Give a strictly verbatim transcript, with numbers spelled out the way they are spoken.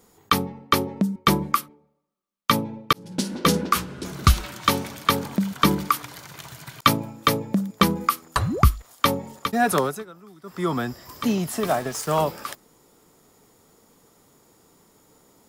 现在走的这个路都比我们第一次来的时候